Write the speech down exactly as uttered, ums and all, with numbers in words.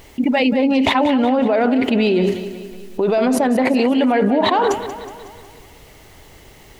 يجي بقى يبان يتحول ان هو يبقى راجل كبير، ويبقى مثلا داخل يقول لمربوحة